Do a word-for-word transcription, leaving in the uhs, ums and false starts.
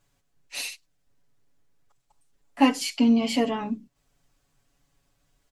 Kaç gün yaşarım?